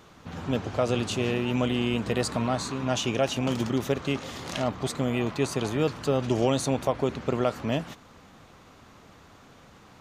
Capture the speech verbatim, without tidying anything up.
сме показали, че имали интерес към наши, наши играчи, имали добри оферти, пускаме ги да отидат да се развиват. Доволен съм от това, което привляхме.